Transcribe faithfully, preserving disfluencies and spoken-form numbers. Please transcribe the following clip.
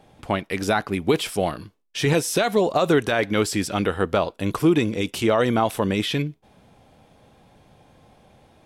point exactly which form. She has several other diagnoses under her belt, including a Chiari malformation,